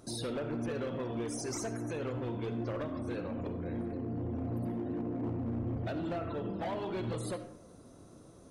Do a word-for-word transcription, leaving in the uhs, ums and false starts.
सुलगते रहोगे, सिसकते रहोगे, तड़पते रहोगे। अल्लाह को पाओगे तो सब